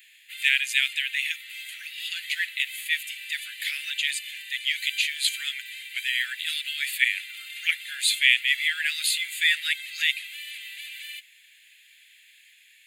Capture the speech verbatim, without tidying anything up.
that is out there. They have over one hundred fifty different colleges that you can choose from, whether you're an Illinois fan or a Rutgers fan, maybe you're an L S U fan like Blake.